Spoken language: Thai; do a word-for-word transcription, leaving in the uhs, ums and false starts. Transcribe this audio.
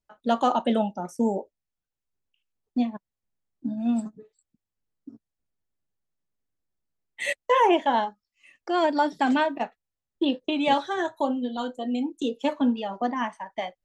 แล้วก็เอาไปลงต่อสู้เนี่ยค่ะอืมใช่ค่ะก็เราสามารถแบบจีบทีเดียวห้าคนหรือเราจะเน้นจีบแค่คนเดียวก็ได้ค่ะแต่